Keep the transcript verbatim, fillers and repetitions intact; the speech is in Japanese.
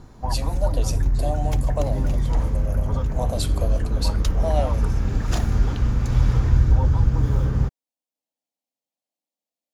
自分だったら絶対思い浮かばないなと思いながらお話を伺ってましたけど、はい。